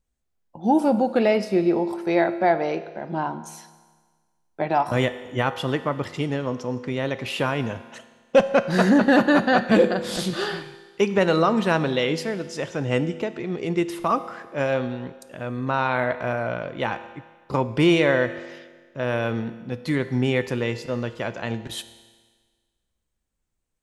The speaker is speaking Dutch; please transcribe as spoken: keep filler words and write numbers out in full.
Hoeveel boeken lezen jullie ongeveer per week, per maand, per dag? Nou ja, Jaap, zal ik maar beginnen, want dan kun jij lekker shinen. Ik ben een langzame lezer, dat is echt een handicap in, in dit vak. Um, uh, maar uh, ja, ik probeer um, natuurlijk meer te lezen dan dat je uiteindelijk bespreekt.